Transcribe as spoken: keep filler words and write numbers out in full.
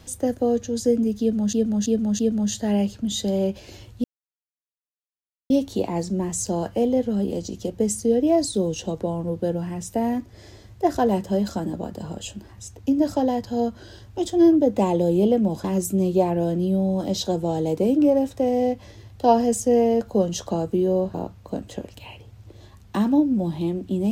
ازدواج و زندگی مش... مش... مش... مشترک میشه یکی از مسائل رایجی که بسیاری از زوجها با آن روبرو هستن دخالت‌های خانواده هاشون هست. این دخالت‌ها میتونن به دلایل مختلف از نگرانی و عشق والدین گرفته تا حس کنجکاوی و کنترلگری. اما مهم اینه